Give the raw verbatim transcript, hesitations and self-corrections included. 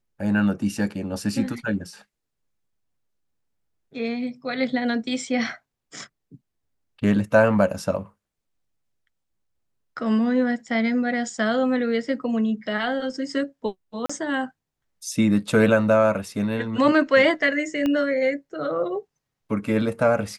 Hay una noticia que no sé si tú sabías, ¿Qué- ¿Cuál es la noticia? que él estaba embarazado. ¿Cómo iba a estar embarazado? Me lo hubiese comunicado, soy su esposa. Sí, de hecho él andaba recién en el ¿Cómo me médico puedes estar diciendo esto? porque él estaba recién